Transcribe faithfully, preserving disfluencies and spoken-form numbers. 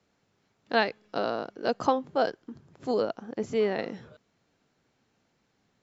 like uh the comfort food ah as in like